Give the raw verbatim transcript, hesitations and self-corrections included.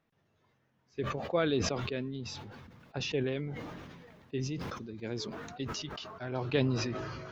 C'est pourquoi les organismes H L M hésitent pour des raisons éthiques à l'organiser.